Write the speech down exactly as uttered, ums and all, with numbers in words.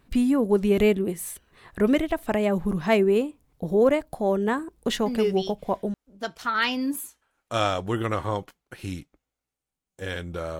P U guthie railways. Rumirira bara ya Uhuru Highway, uhure kona, ushoke guoko kwa um. The Pines. Uh, we're gonna hump Heat, and uh,